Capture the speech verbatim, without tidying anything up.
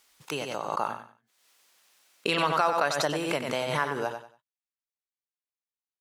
tietoakaan. Ilman kaukaista liikenteen hälyä